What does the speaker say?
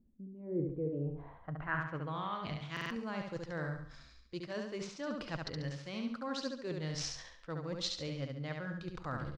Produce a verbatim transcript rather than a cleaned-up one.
He married Beauty and passed a long and happy life with her, because they still kept in the same course of goodness from which they had never departed.